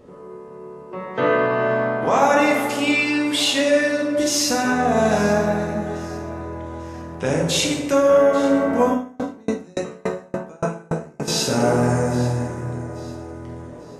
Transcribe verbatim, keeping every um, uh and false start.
What if you should decide that you don't want me there by your side?